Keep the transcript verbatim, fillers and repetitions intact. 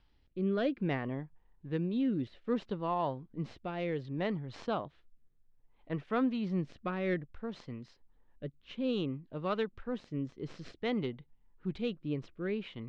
In like manner, the Muse first of all inspires men herself, and from these inspired persons a chain of other persons is suspended who take the inspiration.